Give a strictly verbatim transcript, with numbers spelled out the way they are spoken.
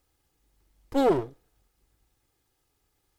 不